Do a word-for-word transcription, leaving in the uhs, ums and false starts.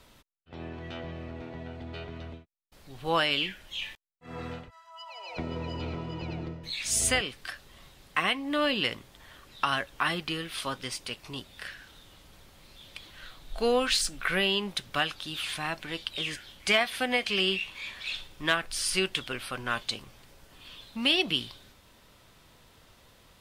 While silk and nylon are ideal for this technique. Coarse-grained bulky fabric is definitely not suitable for knotting. Maybe